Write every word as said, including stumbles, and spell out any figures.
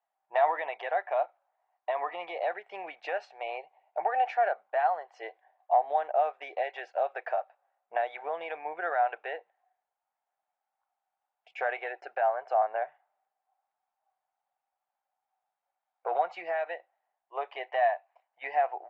Now we're going to get our cup, and we're going to get everything we just made, and we're going to try to balance it on one of the edges of the cup. Now you will need to move it around a bit to try to get it to balance on there. But once you have it, look at that. You have